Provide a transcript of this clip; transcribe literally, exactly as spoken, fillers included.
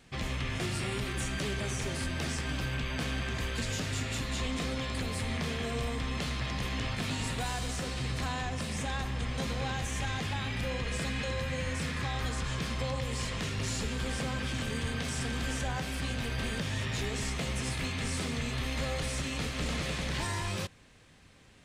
Just need to speak this for me.